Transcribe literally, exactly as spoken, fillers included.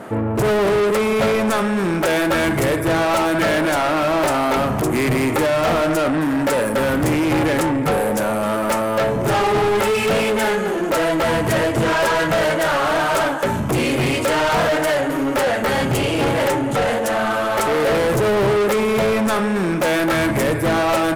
Gauri Nandana Gajanana ഗിരിജാനന്ദന Niranjana Gauri Nandana Gajanana ഗിരിജാനന്ദന Niranjana Gauri Nandana Gajanana